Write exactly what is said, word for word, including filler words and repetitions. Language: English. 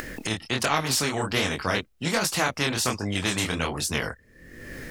It, it's obviously organic, right? You guys tapped into something you didn't even know was there.